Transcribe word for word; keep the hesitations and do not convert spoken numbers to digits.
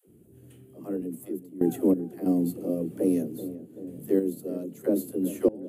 one hundred fifty or two hundred pounds of bands. There's uh, Treston Schultz.